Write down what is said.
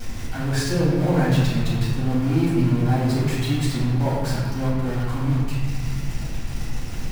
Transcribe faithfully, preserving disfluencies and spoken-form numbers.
I was still more agitated than on the evening when I was introduced in the box at the Opera Comique.